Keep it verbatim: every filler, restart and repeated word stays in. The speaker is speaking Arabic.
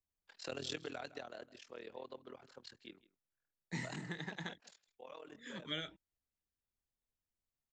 بس انا الجيم اللي عندي على قد شويه، هو ضم الواحد خمسة كيلو. ف- وعقلة بقى. وانا